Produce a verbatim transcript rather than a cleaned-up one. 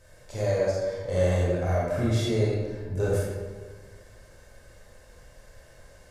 cast, and I appreciate the